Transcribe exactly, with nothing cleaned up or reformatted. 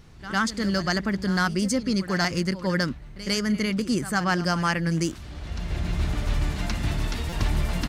రాష్ట్రంలో బలపడుతున్న బీజేపీని కూడా ఎదుర్కోవడం రేవంత్ రెడ్డికి సవాల్గా మారనుంది.